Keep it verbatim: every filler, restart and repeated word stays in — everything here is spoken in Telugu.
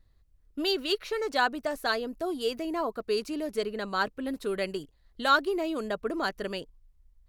మీ వీక్షణ జాబితా సాయంతో ఏదైనా ఒక పేజీలో జరిగిన మార్పులను చూడండి, లాగిన్ అయి ఉన్నప్పుడు మాత్రమే.